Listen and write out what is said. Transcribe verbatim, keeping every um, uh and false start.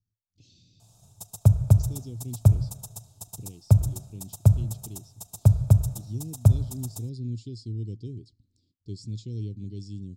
Кстати, о френч-прессе. Пресс или френч, френч-прессе. Я даже не сразу научился его готовить. То есть сначала я в магазине